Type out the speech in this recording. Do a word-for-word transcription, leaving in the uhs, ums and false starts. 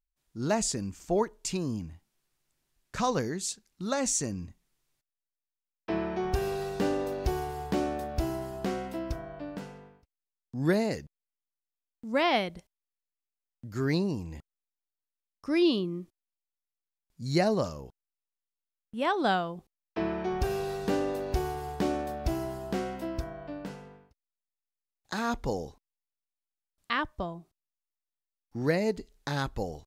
Lesson fourteen. Colors Lesson. Red. Red. Green. Green. Yellow. Yellow. Apple. Apple. Red apple.